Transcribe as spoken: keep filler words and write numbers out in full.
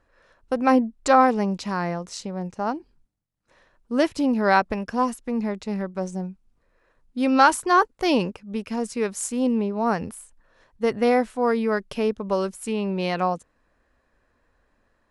"But my darling child," she went on, lifting her up and clasping her to her bosom, "you must not think, because you have seen me once, that therefore you are capable of seeing me at all.